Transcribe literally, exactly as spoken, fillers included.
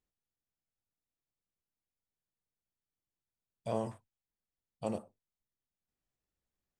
اه. انا